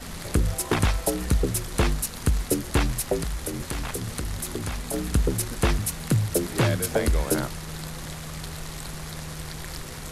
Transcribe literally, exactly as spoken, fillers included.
Yeah, this ain't gonna happen.